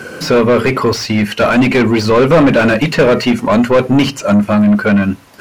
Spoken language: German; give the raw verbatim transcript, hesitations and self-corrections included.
Server rekursiv, da einige Resolver mit einer iterativen Antwort nichts anfangen können.